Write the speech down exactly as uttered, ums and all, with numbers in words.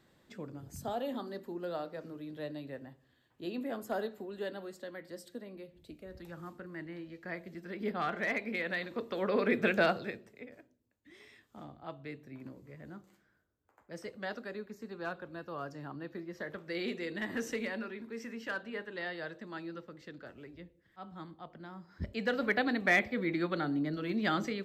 छोड़ना। सारे हमने फूल लगा के अब नूरीन रहना ही रहना है यहीं पे। हम सारे फूल जो है ना वो इस टाइम एडजस्ट करेंगे, ठीक है। तो यहाँ पर मैंने ये कहा है कि जितने ये हार रह गए हैं ना इनको तोड़ो और इधर डाल देते हैं। हाँ अब बेहतरीन हो गया है ना। वैसे मैं तो कह रही हूँ किसी ने ब्याह करना है तो आ जाए, हमने फिर ये सेटअप दे ही देना है ऐसे यार। नूरीन को किसी की शादी है तो ले यार थे माइयों का फंक्शन कर लीजिए। अब हम अपना इधर तो बेटा मैंने बैठ के वीडियो बनानी है नूरीन, यहाँ से ये